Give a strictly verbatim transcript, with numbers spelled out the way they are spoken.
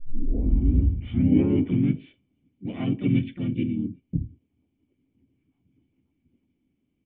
Through alchemists, the alchemist continued.